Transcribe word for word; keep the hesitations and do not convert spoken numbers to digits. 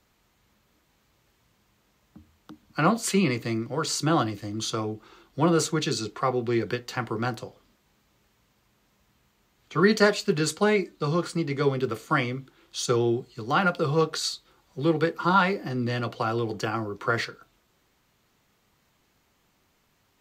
I don't see anything or smell anything, so one of the switches is probably a bit temperamental. To reattach the display, the hooks need to go into the frame, so you line up the hooks a little bit high and then apply a little downward pressure.